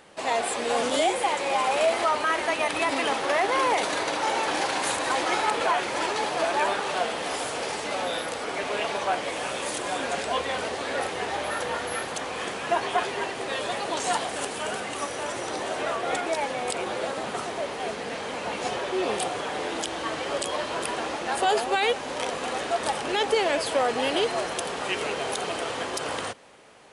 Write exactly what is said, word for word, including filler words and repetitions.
Le daré a Edu, a Marta y a Lía que lo pruebe. Hay que compartir, ¿verdad? ¿Qué puedes compartir? First bite, nothing extraordinary.